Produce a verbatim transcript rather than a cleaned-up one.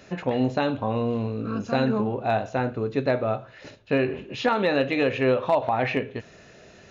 重三朋三独，哎，三独就代表这上面的这个是浩华氏。